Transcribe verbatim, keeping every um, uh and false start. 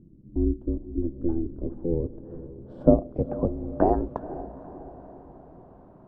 onto the plank of wood so it would bend